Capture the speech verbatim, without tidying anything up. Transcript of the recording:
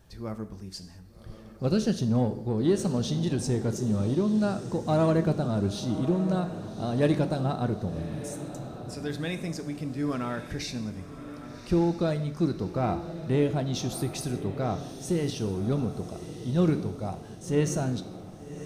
私たちのこうイエス様を信じる生活にはいろんなこう現れ方があるし、いろんなやり方があると思います。So there's many things that we can do in our Christian living. 教会に来るとか、礼拝に出席するとか、聖書を読むとか、祈るとか、生産